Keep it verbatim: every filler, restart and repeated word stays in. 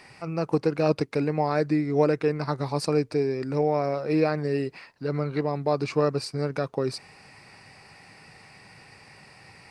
عنك وترجعوا تتكلموا عادي ولا كأن حاجة حصلت، اللي هو ايه يعني، لما نغيب عن بعض شوية بس نرجع كويس.